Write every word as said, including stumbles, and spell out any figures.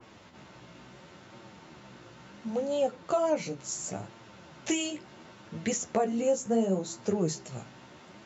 Мне кажется, ты бесполезное устройство.